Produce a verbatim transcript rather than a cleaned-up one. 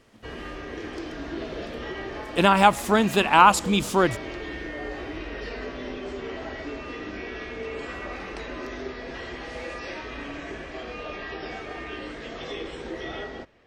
And I have friends that ask me for advice.